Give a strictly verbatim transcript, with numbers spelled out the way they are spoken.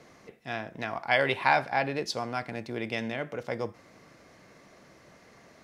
Uh, now I already have added it, so I'm not going to do it again there, but if I go